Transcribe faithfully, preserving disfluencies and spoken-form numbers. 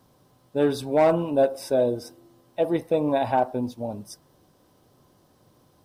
There's one that says, everything that happens once.